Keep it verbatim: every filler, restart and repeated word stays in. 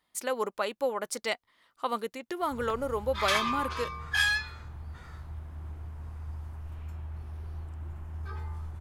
ஸ்ல ஒரு பைப்ப உடைச்சிட்டேன். அவங்க திட்டுவாங்களோன்னு ரொம்ப பயமா இருக்கு.